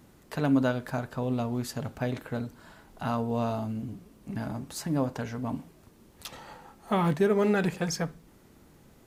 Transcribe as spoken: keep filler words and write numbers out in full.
کله مو دغه کار کول له هغوی سره پیل کړل او څنګه وه تجربه مو؟ ډېره مننه لیکوال صاحب.